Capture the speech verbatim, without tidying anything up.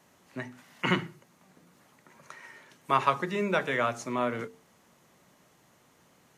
ねまあ白人だけが集まる